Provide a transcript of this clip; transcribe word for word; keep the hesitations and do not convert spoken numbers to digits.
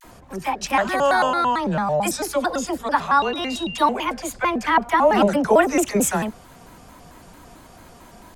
Fetch gadget. Oh, I know. This is solution for the holidays. You don't have to spend top dollars and go to this consignment.